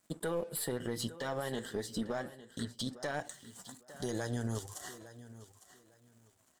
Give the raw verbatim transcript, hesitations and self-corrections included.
Mito se recitaba en el festival hitita del Año Nuevo.